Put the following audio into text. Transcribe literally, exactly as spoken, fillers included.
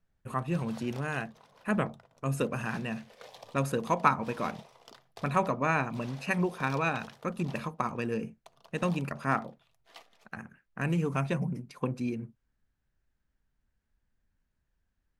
ความเชื่อของจีนว่าถ้าแบบเราเสิร์ฟอาหารเนี่ยเราเสิร์ฟข้าวเปล่าไปก่อนมันเท่ากับว่าเหมือนแช่งลูกค้าว่าก็กินแต่ข้าวเปล่าไปเลยไม่ต้องกินกับข้าวอ่าอันนี้คือความเชื่อของคนจีน